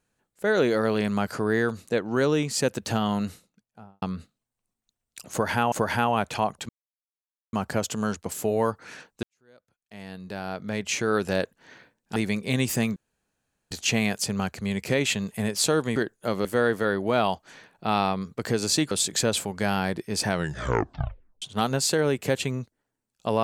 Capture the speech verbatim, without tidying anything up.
fairly early in my career that really set the tone um, for how for how I talked to my customers before the trip, and uh, made sure that I'm leaving anything to chance in my communication, and it served me of a very very well um, because the secret of a successful guide is having help. It's not necessarily catching